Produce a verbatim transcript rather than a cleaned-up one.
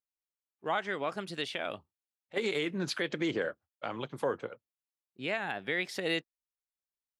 Roger, welcome to the show. Hey, Aiden, it's great to be here. I'm looking forward to it. Yeah, very excited